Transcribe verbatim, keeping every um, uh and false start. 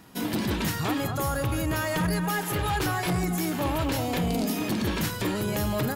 আমি তোর বিনা আর বাঁচব না এই জীবনে, তুই এমন